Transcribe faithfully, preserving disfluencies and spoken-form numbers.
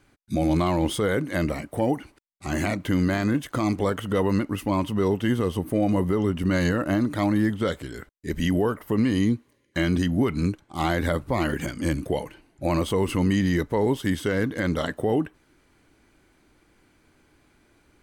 Molinaro said, and I quote, "I had to manage complex government responsibilities as a former village mayor and county executive. If he worked for me, and he wouldn't, I'd have fired him," end quote. On a social media post, he said, and I quote,